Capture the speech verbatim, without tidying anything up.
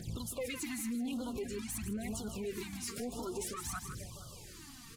Представители Звенигово, Дмитрий Песков, Владислав Сахаров.